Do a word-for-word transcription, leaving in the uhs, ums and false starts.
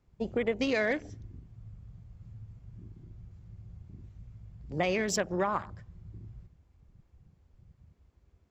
Secret of the Earth, Layers of Rock.